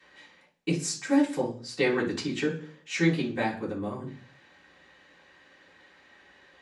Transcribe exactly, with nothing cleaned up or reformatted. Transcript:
It's dreadful, stammered the teacher, shrinking back with a moan.